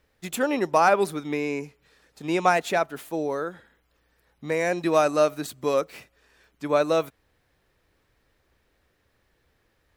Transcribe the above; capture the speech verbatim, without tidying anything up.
You turn in your Bibles with me to Nehemiah chapter four. Man, do I love this book. Do I love